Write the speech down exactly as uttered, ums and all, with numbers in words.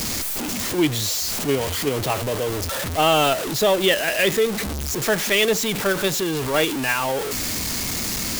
we just we don't we don't talk about those. Uh, so yeah, I, I think for fantasy purposes right now,